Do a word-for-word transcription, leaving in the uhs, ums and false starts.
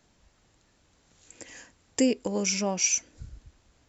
ты лжешь